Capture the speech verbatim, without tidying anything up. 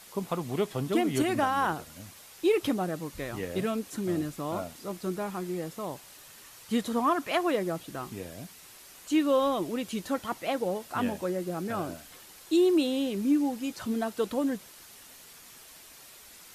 그럼 바로 무력 전쟁으로 이어진다는 제가 거잖아요. 이렇게 말해볼게요. 예. 이런 측면에서 어, 어. 좀 전달하기 위해서 디지털 통화를 빼고 얘기합시다. 예. 지금 우리 디지털 다 빼고 까먹고 예. 얘기하면 예. 이미 미국이 천문학적 돈을